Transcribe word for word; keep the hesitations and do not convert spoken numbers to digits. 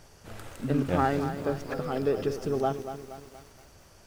In the pine behind it, just to the left.